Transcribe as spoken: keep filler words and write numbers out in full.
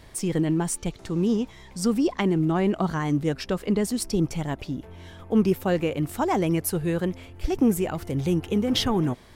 Mastektomie sowie einem neuen oralen Wirkstoff in der Systemtherapie. Um die Folge in voller Länge zu hören, klicken Sie auf den Link in den Shownotes.